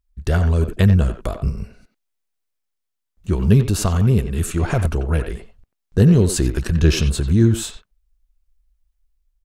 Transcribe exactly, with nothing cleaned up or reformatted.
Download EndNote button. You'll need to sign in if you haven't already. Then you'll see the conditions of use,